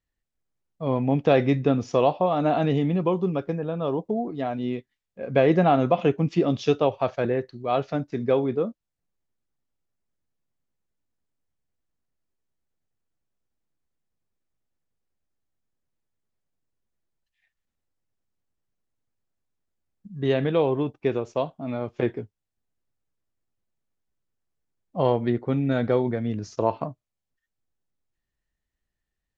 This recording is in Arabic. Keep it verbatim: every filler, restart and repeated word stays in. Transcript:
هو ممتع جدا الصراحة. أنا أنا يهمني برضو المكان اللي أنا أروحه يعني بعيدا عن البحر يكون فيه أنشطة وحفلات، وعارفة أنت الجو ده. بيعملوا عروض كده صح؟ أنا فاكر. اه بيكون جو جميل الصراحة.